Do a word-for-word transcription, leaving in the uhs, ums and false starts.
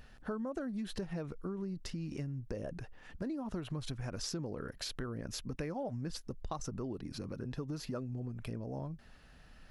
Her mother used to have early tea in bed. Many authors must have had a similar experience, but they all missed the possibilities of it until this young woman came along.